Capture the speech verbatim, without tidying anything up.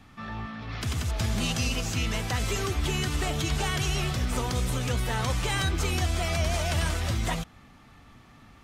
握りしめた勇気って光、その強さを感じよって